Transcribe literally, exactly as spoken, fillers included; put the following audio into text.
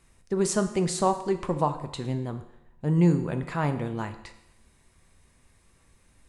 There was something softly provocative in them, a new and kinder light.